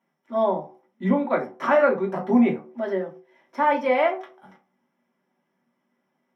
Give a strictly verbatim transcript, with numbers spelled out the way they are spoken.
어. 이런 것까지 다 해가지고 그게 다 돈이에요. 맞아요. 자, 이제